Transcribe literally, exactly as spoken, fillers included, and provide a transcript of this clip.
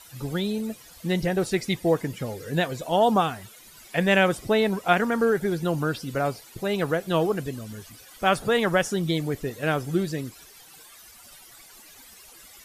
green Nintendo sixty-four controller, and that was all mine. And then I was playing, I don't remember if it was No Mercy, but I was playing a, re- no, it wouldn't have been No Mercy. But I was playing a wrestling game with it, and I was losing.